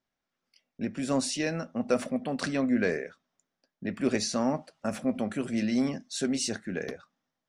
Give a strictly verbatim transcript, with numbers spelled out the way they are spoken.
Les plus anciennes ont un fronton triangulaire, les plus récentes un fronton curviligne semi-circulaire.